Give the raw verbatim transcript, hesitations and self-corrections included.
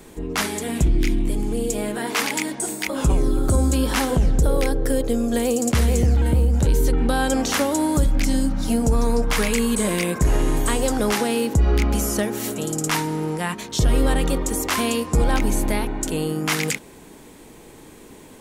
Better than we ever had before. Oh. Gonna be home, so I couldn't blame, blame, blame. Basic bottom troll, what do you want greater? I am no wave, be surfing. I show you how to get this pay, will I be stacking?